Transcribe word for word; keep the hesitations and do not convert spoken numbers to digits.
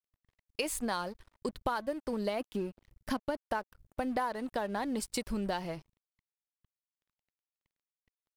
ਇਸ ਨਾਲ ਉਤਪਾਦਨ ਤੋਂ ਲੈ ਕੇ ਖਪਤ ਤੱਕ ਭੰਡਾਰਨ ਕਰਨਾ ਨਿਸ਼ਚਿਤ ਹੁੰਦਾ ਹੈ।